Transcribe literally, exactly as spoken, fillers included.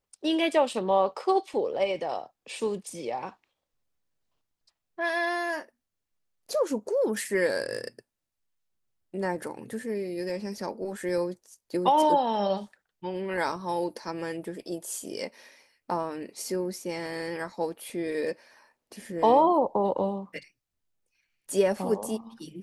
应该叫什么科普类的书籍啊？它就是故事那种，就是有点像小故事，有有几个哦，嗯，然后他们就是一起，嗯，修仙，然后去就是哦哦哦劫富济哦，贫。